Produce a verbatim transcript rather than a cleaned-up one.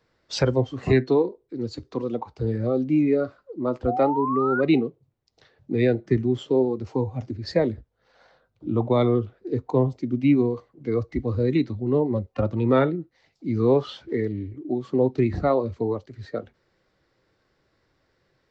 Observa un sujeto en el sector de la Costanera de Valdivia maltratando un lobo marino mediante el uso de fuegos artificiales, lo cual es constitutivo de dos tipos de delitos. Uno, maltrato animal, y dos, el uso no autorizado de fuegos artificiales.